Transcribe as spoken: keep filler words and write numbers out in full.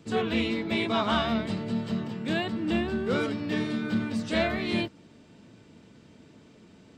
to leave me behind. Good news, good news, chariot.